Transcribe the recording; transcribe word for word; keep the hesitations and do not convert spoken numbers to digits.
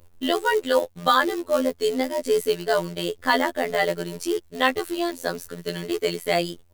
లువంట్లో బాణంకోల తిన్నగా చేసేవిగా ఉండే కళాఖండాల గురించి నటుఫియాన్ సంస్కృతి నుండి తెలిశాయి.